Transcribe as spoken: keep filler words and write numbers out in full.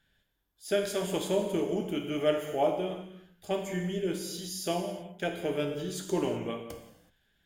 cinq cent soixante route de Valfroide, trente-huit mille six cent quatre-vingt-dix Colombes